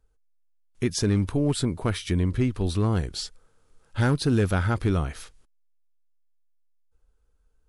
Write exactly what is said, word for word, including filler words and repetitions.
It's an important question in people's lives. How to live a happy life.